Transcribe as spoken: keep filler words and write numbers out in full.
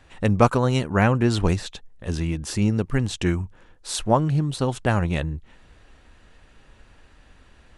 and buckling it round his waist, as he had seen the prince do, swung himself down again.